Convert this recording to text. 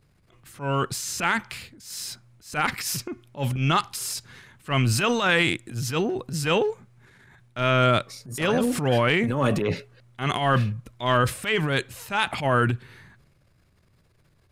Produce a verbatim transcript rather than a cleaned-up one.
for sacks sacks of nuts from Zille Zil Zil uh Ilfroy. No idea. And our our favorite Fat Hard